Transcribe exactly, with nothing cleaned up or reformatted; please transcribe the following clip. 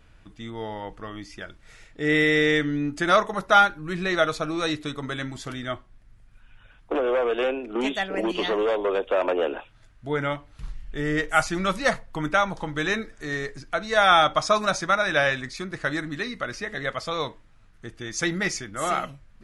Ejecutivo Provincial. Eh, senador, ¿cómo está? Luis Leiva lo saluda y estoy con Belén Mussolino. ¿Cómo le va, Belén? Luis, un gusto saludarlo en esta mañana. Bueno, eh, hace unos días comentábamos con Belén, eh, había pasado una semana de la elección de Javier Milei y parecía que había pasado este, seis meses, ¿no? Sí.